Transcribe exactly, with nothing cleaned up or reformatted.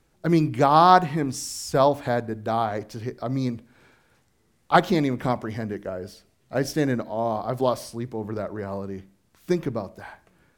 I mean, God himself had to die. To, I mean, I can't even comprehend it, guys. I stand in awe. I've lost sleep over that reality. Think about that.